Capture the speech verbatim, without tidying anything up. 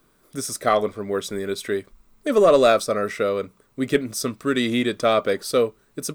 This is Colin from Worse in the Industry. We have a lot of laughs on our show, and we get into some pretty heated topics, so it's a